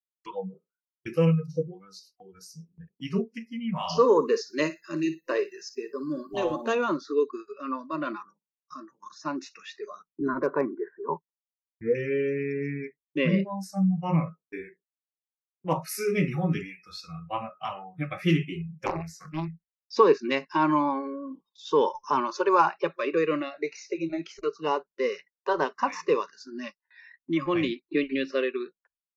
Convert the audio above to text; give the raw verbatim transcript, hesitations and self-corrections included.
とかも、ベトナムとほぼ同じところですよね。緯度的にはそうですね。熱帯ですけれども、でも台湾すごくあのバナナの、あの産地としては名高いんですよ。へえ。台湾産のバナナって、まあ普通ね、日本で見るとしたら、バナあのやっぱフィリピンとかですよね。そうですね。あの、そう。あの、それはやっぱいろいろな歴史的な経緯があって、ただかつてはですね、日本に輸入される